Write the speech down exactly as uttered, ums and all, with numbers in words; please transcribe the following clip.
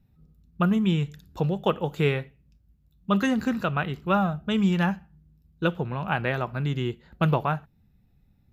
มันไม่มีผมก็กดโอเคมันก็ยังขึ้นกลับมาอีกว่าไม่มีนะแล้วผมลองอ่านไดอะล็อกนั้นดีๆมันบอกว่า